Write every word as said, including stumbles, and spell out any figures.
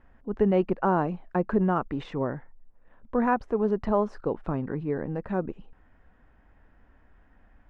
With the naked eye, I could not be sure. Perhaps there was a telescope finder here in the cubby.